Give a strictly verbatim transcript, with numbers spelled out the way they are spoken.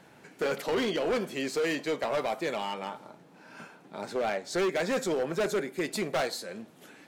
的投影有问题，所以就赶快把电脑拿拿出来。所以感谢主，我们在这里可以敬拜神。